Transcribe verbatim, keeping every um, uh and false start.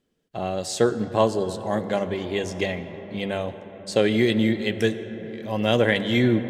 uh, certain puzzles aren't gonna be his game, you know? So you and you it but on the other hand, you